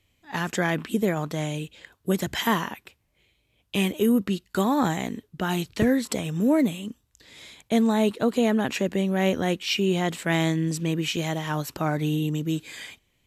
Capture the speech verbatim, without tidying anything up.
after I'd be there all day with a pack, and it would be gone by Thursday morning. And like, okay, I'm not tripping, right? Like, she had friends, maybe she had a house party, maybe